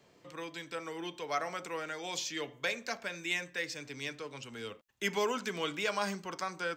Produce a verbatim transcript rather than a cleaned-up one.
Producto Interno Bruto, barómetro de negocios, ventas pendientes y sentimiento del consumidor. Y por último, el día más importante de